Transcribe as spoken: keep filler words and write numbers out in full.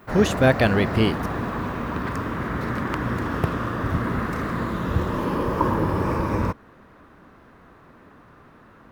Push back and repeat.